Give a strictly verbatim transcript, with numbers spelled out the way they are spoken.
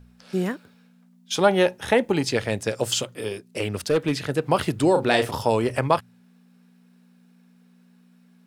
Ja. Zolang je geen politieagenten, of zo, uh, één of twee politieagenten hebt, mag je door blijven gooien en mag